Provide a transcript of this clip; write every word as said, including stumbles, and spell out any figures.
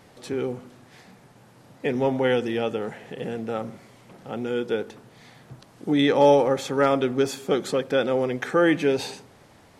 to, in one way or the other. And um, I know that we all are surrounded with folks like that, and I want to encourage us